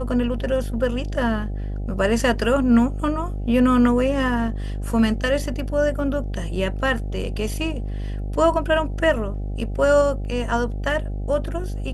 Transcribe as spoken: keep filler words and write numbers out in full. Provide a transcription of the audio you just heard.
con el útero de su perrita. Me parece atroz. No, no, no. Yo no, no voy a fomentar ese tipo de conductas. Y aparte, que sí, puedo comprar un perro y puedo eh, adoptar otros y